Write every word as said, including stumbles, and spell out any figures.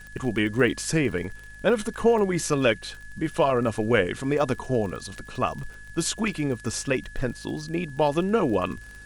It will be a great saving, and if the corner we select be far enough away from the other corners of the club, the squeaking of the slate pencils need bother no one,